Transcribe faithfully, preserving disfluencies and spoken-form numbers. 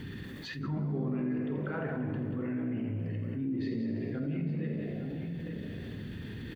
Si compone nel toccare contemporaneamente, quindi simmetricamente,